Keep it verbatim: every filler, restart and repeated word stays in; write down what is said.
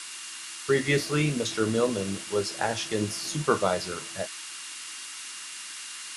Previously, Mister Millman was Ashkin's supervisor at